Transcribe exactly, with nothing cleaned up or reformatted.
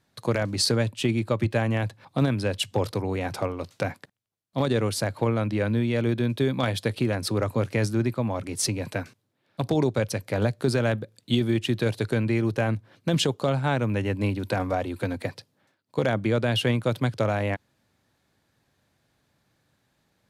korábbi szövetségi kapitányát, a nemzet sportolóját hallották. A Magyarország-Hollandia női elődöntő ma este kilenc órakor kezdődik a Margit-szigeten. A pólópercekkel legközelebb, jövő csütörtökön délután, nem sokkal háromnegyed négy után várjuk Önöket. Korábbi adásainkat megtalálják